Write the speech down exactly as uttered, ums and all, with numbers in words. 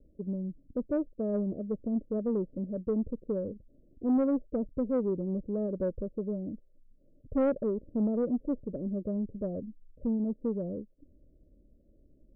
evening, the first volume of the French Revolution had been procured, and Milly stuck to her reading with laudable perseverance. Toward eight, her mother insisted on her going to bed, keen as she was.